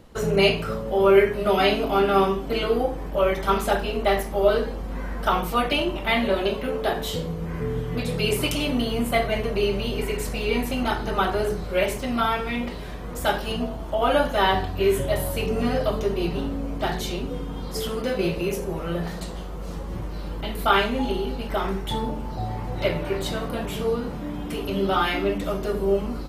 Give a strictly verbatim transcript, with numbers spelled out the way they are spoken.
Neck or gnawing on a pillow or thumb sucking, that's all comforting and learning to touch, which basically means that when the baby is experiencing the mother's breast environment, sucking, all of that is a signal of the baby touching through the baby's oral anatomy. And finally, we come to temperature control, the environment of the womb.